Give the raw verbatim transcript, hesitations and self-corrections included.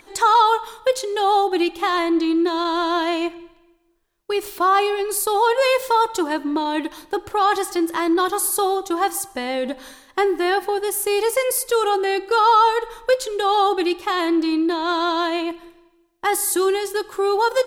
tower which nobody can deny. With fire and sword they thought to have marred the Protestants, and not a soul to have spared, and therefore the citizens stood on their guard, which nobody can deny. As soon as the crew of the